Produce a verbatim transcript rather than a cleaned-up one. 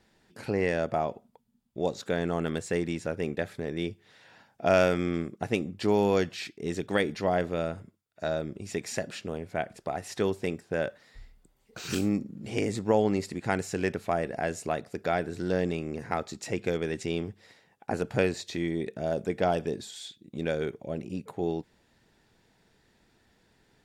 clear about what's going on. And Mercedes, I think, definitely. Um, I think George is a great driver. Um, he's exceptional, in fact. But I still think that he, his role needs to be kind of solidified as like the guy that's learning how to take over the team, as opposed to uh, the guy that's, you know, on equal